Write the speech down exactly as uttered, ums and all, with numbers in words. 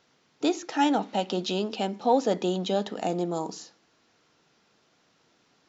this kind of packaging can pose a danger to animals